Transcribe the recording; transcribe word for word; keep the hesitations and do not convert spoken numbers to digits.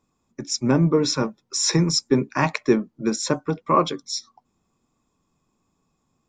Its members have since been active with separate projects.